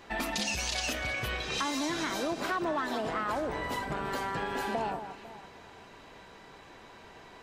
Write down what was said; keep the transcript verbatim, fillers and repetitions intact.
เอาเนื้อหารูปภาพมาวางเลเยอร์แบบ